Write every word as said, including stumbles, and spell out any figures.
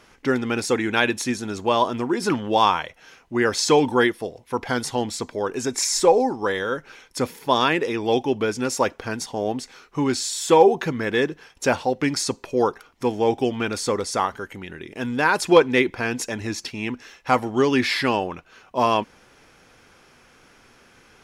during the Minnesota United season as well. And the reason why we are so grateful for Pence Homes support is it's so rare to find a local business like Pence Homes who is so committed to helping support the local Minnesota soccer community. And that's what Nate Pence and his team have really shown. Um,